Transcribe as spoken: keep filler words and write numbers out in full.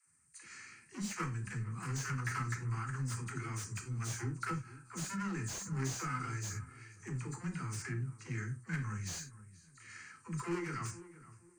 Ich war mit dem alzheimerkranken Maler und Fotografen Thomas Hübker auf seiner letzten U S A-Reise im Dokumentarfilm Dear Memories. Und Kollege Raff